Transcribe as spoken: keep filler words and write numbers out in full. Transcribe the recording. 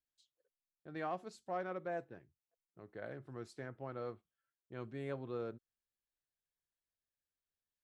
And the office is probably not a bad thing. Okay. From a standpoint of, you know, being able to